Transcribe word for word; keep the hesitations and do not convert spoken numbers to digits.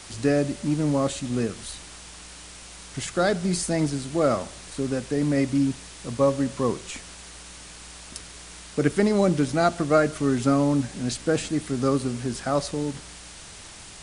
is dead even while she lives. Prescribe these things as well, so that they may be above reproach. But if anyone does not provide for his own, and especially for those of his household,